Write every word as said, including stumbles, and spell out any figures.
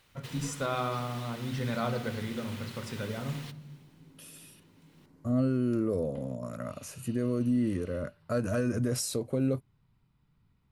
Artista in generale preferito, non per forza italiano? Allora, se ti devo dire, ad- ad- adesso quello